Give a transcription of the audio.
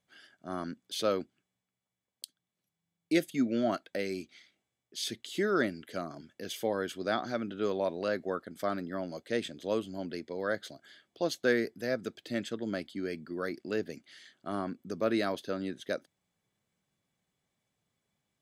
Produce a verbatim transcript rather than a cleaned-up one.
Um, so if you want a secure income, as far as without having to do a lot of legwork and finding your own locations, Lowe's and Home Depot are excellent. Plus, they, they have the potential to make you a great living. Um, the buddy I was telling you that's got